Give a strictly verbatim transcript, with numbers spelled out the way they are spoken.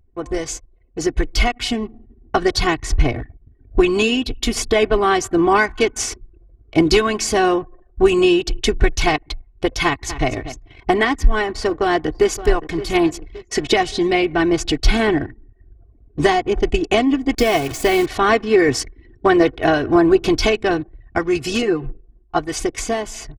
of this is a protection of the taxpayer. We need to stabilize the markets. In doing so, we need to protect the taxpayers. And that's why I'm so glad that this bill contains suggestion made by Mister Tanner that if at the end of the day, say in five years, when, the, uh, when we can take a, a review of the success